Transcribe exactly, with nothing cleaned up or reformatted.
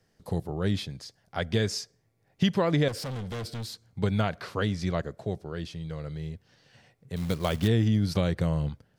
corporations. I guess he probably has some investors, but not crazy like a corporation. You know what I mean? And but like, yeah, he was like, um,